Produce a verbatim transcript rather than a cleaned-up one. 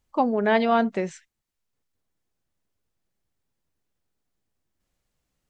como un año antes.